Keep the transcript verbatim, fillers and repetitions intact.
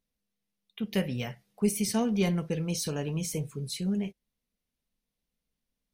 Tuttavia, questi soldi hanno permesso la rimessa in funzione